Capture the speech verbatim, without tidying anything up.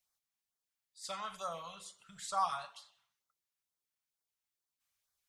Some of those who saw it